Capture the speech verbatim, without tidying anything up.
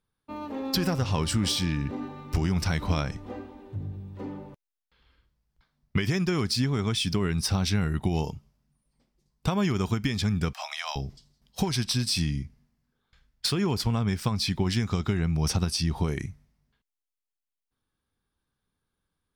最大的好处是不用太快。每天都有机会和许多人擦身而过，他们有的会变成你的朋友，或是知己，所以我从来没放弃过任何跟人摩擦的机会。